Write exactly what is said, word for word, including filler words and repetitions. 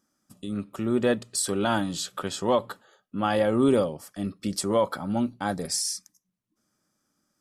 Included Solange, Chris Rock, Maya Rudolph and Pete Rock among others.